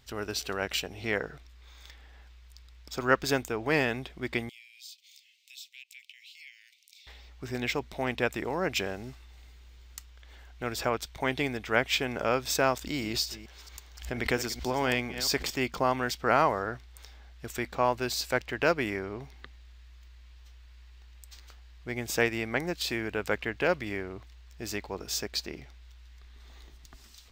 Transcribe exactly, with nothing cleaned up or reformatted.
or this direction here. So to represent the wind, we can use this red vector here with the initial point at the origin. Notice how it's pointing in the direction of southeast, and because it's blowing sixty kilometers per hour, if we call this vector W, we can say the magnitude of vector W is equal to sixty.